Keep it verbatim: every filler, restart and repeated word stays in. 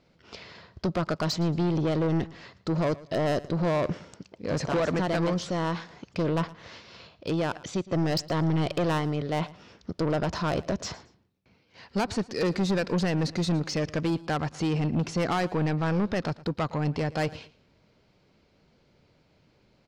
tupakkakasvin viljelyn tuho, äh, tuho ja se kuormittavuus. Kyllä. Ja sitten myös tämmöinen eläimille tulevat haitat. Lapset kysyvät usein myös kysymyksiä, jotka viittaavat siihen, miksei aikuinen vain lopeta tupakointia tai